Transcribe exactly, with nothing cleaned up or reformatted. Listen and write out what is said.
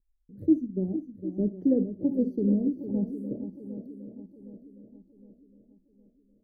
président d'un club professionnel français.